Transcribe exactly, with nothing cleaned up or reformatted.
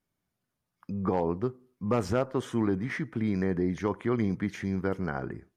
Gold basato sulle discipline dei Giochi olimpici invernali.